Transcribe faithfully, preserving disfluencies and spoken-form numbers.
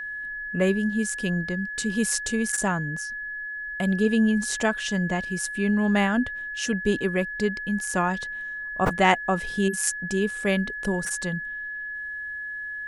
leaving his kingdom to his two sons, and giving instruction that his funeral mound should be erected in sight of that of his dear friend Thorsten.